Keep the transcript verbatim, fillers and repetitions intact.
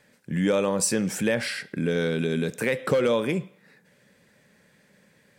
lui a lancé une flèche, le, le, le trait coloré